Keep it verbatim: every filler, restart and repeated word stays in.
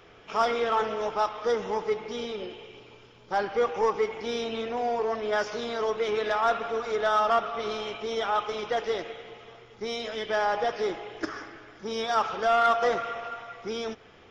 خيرا نفقهه في الدين، فالفقه في الدين نور يسير به العبد إلى ربه في عقيدته، في عبادته، في أخلاقه، في